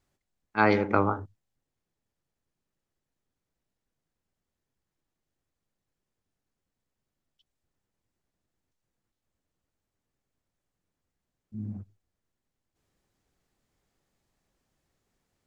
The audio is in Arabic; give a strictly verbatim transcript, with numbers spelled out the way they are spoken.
ايوه طبعا.